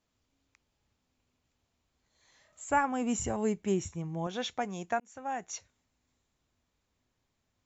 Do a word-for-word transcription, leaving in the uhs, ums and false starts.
самые веселые песни можешь по ней танцевать